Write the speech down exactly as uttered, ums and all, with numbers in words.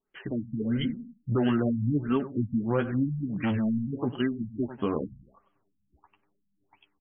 celui dont la maison est voisine d'une entreprise de transport.